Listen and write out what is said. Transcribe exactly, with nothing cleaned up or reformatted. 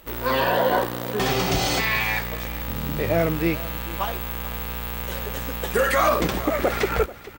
Hey, Adam D. Here it goes!